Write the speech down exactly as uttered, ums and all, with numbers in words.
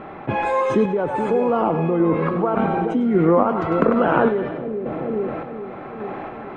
себя славную квартиру отправит.